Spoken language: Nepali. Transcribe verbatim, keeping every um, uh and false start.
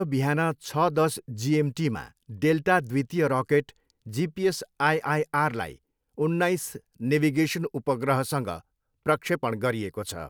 बिहान छ दस जिएमटीमा डेल्टा द्वितीय रकेट जिपिएस आइआइआरलाई उन्नाइस नेभिगेसन उपग्रहसँग प्रक्षेपण गरिएको छ।